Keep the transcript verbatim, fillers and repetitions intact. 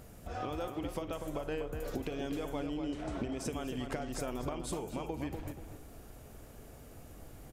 Unaweza kulifuata afu baadaye utaniambia kwa nini nimesema ni vikali sana. Bamso, mambo vipi?